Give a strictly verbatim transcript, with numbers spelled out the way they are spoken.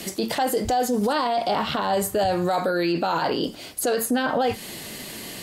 Because it does wet, it has the rubbery body. So it's not like